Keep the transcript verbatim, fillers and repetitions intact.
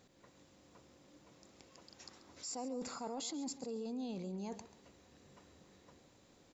салют хорошее настроение или нет